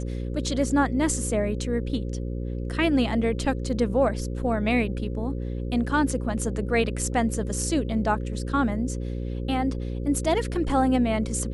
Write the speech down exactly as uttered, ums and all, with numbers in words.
fact which it is not necessary to repeat, kindly undertook to divorce poor married people, in consequence of the great expense of a suit in Doctors' Commons, and, instead of compelling a man to support